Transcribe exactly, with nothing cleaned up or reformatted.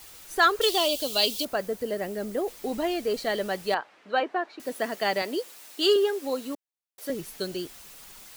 సాంప్రదాయక వైద్య పద్ధతుల రంగంలో ఉభయ దేశాల మధ్య ద్వైపాక్షిక సహకారాన్ని ఈఎంఓయు ప్రోత్సహిస్తుంది.